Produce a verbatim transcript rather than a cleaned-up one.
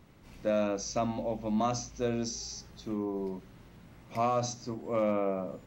the some of the masters to pass uh,